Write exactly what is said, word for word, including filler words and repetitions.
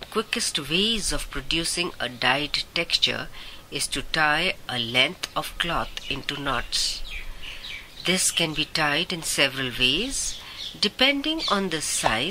Quickest ways of producing a dyed texture is to tie a length of cloth into knots. This can be tied in several ways depending on the size